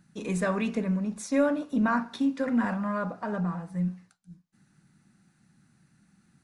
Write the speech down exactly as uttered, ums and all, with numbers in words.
Esaurite le munizioni, i Macchi tornarono alla base.